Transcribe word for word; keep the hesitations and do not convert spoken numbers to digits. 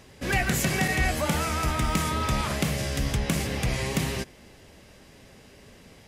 Never say never.